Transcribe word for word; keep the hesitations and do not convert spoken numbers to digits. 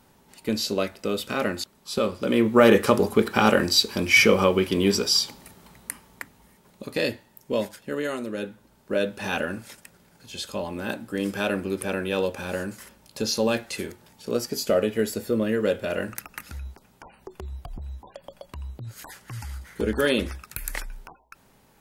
you can select those patterns. So let me write a couple of quick patterns and show how we can use this. Okay, well, here we are on the red, red pattern. Let's just call them that. Green pattern, blue pattern, yellow pattern to select to. So let's get started. Here's the familiar red pattern. Go to green.